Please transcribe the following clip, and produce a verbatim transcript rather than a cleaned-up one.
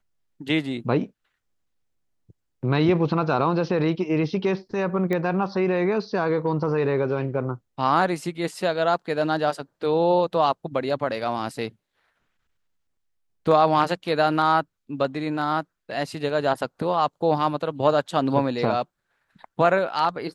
जी जी। भाई मैं ये पूछना चाह रहा हूँ, जैसे ऋषि ऋषिकेश से अपन केदारनाथ सही रहेगा, उससे आगे कौन सा सही रहेगा ज्वाइन करना? हाँ, ऋषिकेश से अगर आप केदारनाथ जा सकते हो तो आपको बढ़िया पड़ेगा वहां से। तो आप वहां से केदारनाथ, बद्रीनाथ, ऐसी जगह जा सकते हो, आपको वहाँ मतलब बहुत अच्छा अनुभव अच्छा। मिलेगा। पर आप इस